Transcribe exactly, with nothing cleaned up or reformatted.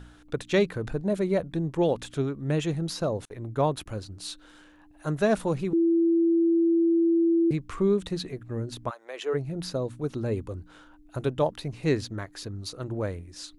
But Jacob had never yet been brought to measure himself in God's presence, and therefore he he proved his ignorance by measuring himself with Laban and adopting his maxims and ways.